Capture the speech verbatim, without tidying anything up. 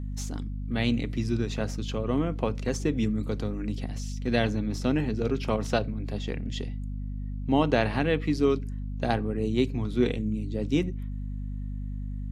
هستم و این اپیزود شصت و چهارم پادکست بیومکاترونیک است که در زمستان هزار و چهارصد منتشر میشه. ما در هر اپیزود درباره یک موضوع علمی جدید